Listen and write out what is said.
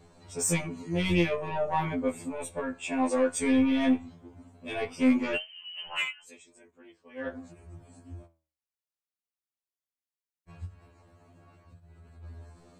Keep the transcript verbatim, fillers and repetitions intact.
So this thing may need a little alignment, but for the most part, channels are tuning in, and I can get stations in pretty clear.